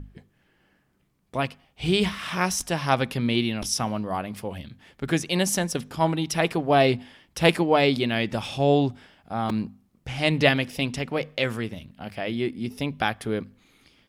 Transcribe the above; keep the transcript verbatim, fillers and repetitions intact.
Like, he has to have a comedian or someone writing for him, because in a sense of comedy, take away, take away, you know, the whole um, pandemic thing, take away everything. Okay, you you think back to it.